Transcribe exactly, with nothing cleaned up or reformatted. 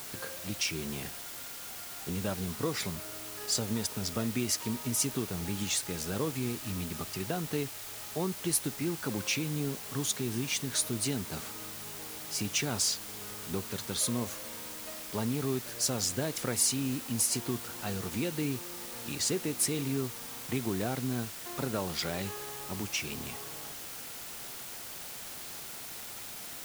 лечения. В недавнем прошлом совместно с Бомбейским институтом ведическое здоровье имени Бхактивиданты он приступил к обучению русскоязычных студентов. Сейчас доктор Тарсунов планирует создать в России институт аюрведы и с этой целью регулярно продолжает обучение.